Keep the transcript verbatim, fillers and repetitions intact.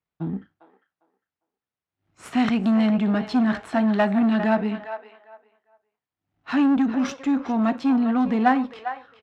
Zer eginen du matin hartzain laguna gabe? Hain du gustuko matin lo delaik,